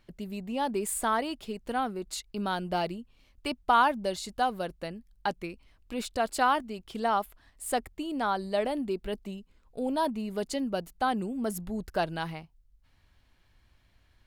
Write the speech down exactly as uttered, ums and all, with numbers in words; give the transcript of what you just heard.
ਗਤੀਵਿਧੀਆਂ ਦੇ ਸਾਰੇ ਖੇਤਰਾਂ ਵਿੱਚ ਇਮਾਨਦਾਰੀ ਤੇ ਪਾਰਦਰਸ਼ਿਤਾ ਵਰਤਣ ਅਤੇ ਭ੍ਰਿਸ਼ਟਾਚਾਰ ਦੇ ਖਿਲਾਫ ਸਖ਼ਤੀ ਨਾਲ ਲੜਨ ਦੇ ਪ੍ਰਤੀ ਉਨ੍ਹਾਂ ਦੀ ਵਚਨਬੱਧਤਾ ਨੂੰ ਮਜ਼ਬੂਤ ਕਰਨਾ ਹੈ।